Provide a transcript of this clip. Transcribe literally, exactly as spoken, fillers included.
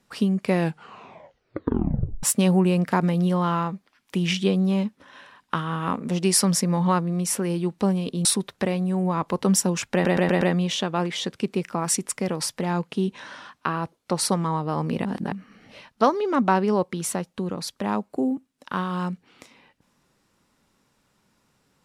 kuchynke snehulienka menila týždenne a vždy som si mohla vymyslieť úplne iný súd pre ňu a potom sa už pre, pre, pre, premiešavali všetky tie klasické rozprávky a to som mala veľmi rada. Veľmi ma bavilo písať tú rozprávku a